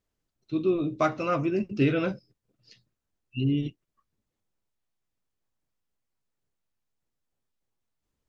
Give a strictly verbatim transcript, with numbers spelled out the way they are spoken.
Tudo impacta na vida inteira, né? E